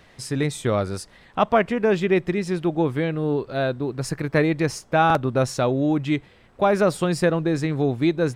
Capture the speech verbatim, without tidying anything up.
silenciosas. A partir das diretrizes do governo, uh, do, da Secretaria de Estado da Saúde, quais ações serão desenvolvidas